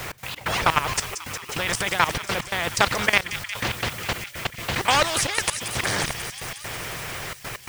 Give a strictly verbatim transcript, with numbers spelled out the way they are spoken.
Latest nigga out in the bed, tuck him in. All those hits.